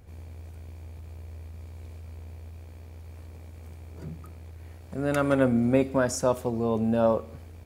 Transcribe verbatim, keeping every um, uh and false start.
And then I'm going to make myself a little note